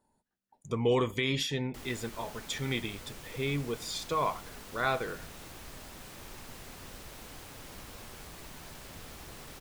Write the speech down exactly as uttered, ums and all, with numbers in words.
The motivation is an opportunity to pay with stock, rather.